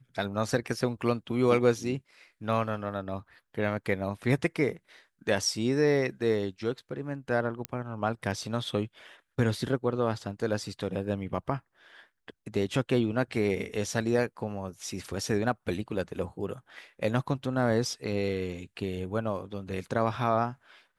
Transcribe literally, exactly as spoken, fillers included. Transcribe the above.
Al no ser que sea un clon tuyo o algo así. No, no, no, no, no. Créeme que no. Fíjate que de así de, de yo experimentar algo paranormal casi no soy, pero sí recuerdo bastante las historias de mi papá. De hecho, aquí hay una que es salida como si fuese de una película, te lo juro. Él nos contó una vez eh, que, bueno, donde él trabajaba